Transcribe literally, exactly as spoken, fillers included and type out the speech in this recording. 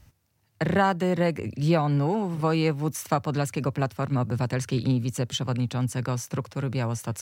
Rady Regionu Województwa Podlaskiego Platformy Obywatelskiej i wiceprzewodniczącego struktury białostockiej.